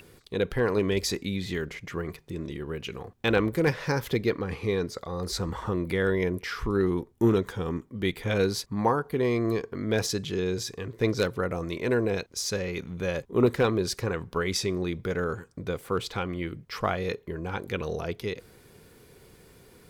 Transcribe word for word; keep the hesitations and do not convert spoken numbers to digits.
It apparently makes it easier to drink than the original. And I'm going to have to get my hands on some Hungarian True Unicum because marketing messages and things I've read on the internet say that Unicum is kind of bracingly bitter. The first time you try it, you're not going to like it.